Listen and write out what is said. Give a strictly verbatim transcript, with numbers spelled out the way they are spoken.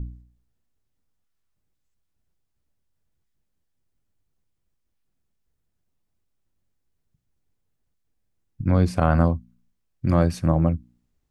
Ouais, ça n'a rien à voir. Ouais, c'est normal.